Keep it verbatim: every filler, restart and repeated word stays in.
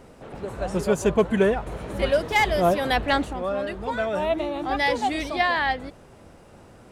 Parce que c'est populaire. C'est local aussi, ouais. On a plein de champions ouais. du coin. Non, bah ouais. Ouais, mais on a Julia.